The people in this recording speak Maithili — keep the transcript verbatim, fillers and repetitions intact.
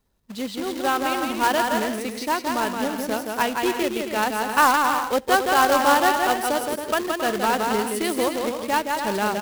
जिष्णु ग्रामीण भारत में शिक्षा के माध्यम से आईटी के विकास आ ओतऽ कारोबारक अवसर उत्पन्न करबाक लेल सेहो विख्यात छलाह।